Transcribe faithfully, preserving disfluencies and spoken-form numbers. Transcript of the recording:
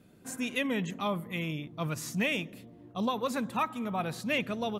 It's the image of a, of a snake. Allah wasn't talking about a snake. Allah was